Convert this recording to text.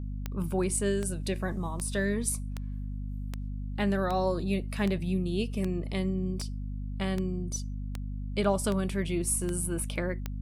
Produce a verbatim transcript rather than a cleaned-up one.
voices of different monsters, and they're all u- kind of unique, and and and it also introduces this character